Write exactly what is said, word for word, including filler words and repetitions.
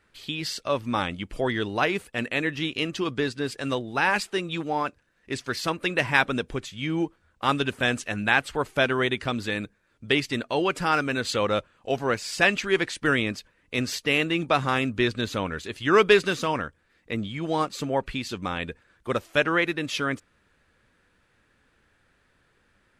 peace of mind. You pour your life and energy into a business, and the last thing you want is for something to happen that puts you on the defense, and that's where Federated comes in, based in Owatonna, Minnesota, over a century of experience in standing behind business owners. If you're a business owner and you want some more peace of mind, go to Federated Insurance.